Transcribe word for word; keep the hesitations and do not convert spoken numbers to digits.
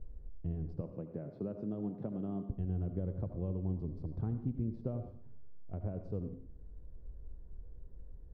and stuff like that. So that's another one coming up, and then I've got a couple other ones on some timekeeping stuff. I've had some